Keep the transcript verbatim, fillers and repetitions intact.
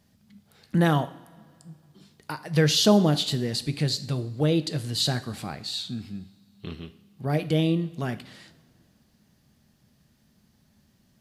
Now, uh, there's so much to this because the weight of the sacrifice, mm-hmm. Mm-hmm. right, Dane? Like,